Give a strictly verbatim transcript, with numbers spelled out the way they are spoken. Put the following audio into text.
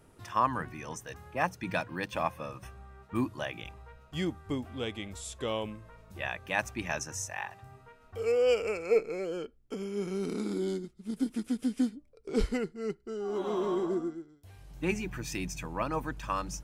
Tom reveals that Gatsby got rich off of bootlegging. You bootlegging scum. Yeah, Gatsby has a sad. Daisy proceeds to run over Tom's